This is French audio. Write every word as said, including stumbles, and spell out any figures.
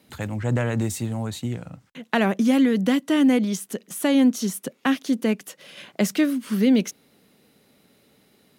Donc j'aide à la décision aussi. Alors, il y a le data analyst, scientist, architecte. Est-ce que vous pouvez m'expliquer